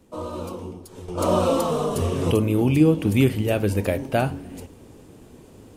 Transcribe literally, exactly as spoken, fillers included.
Τον Ιούλιο του δύο χιλιάδες δεκαεπτά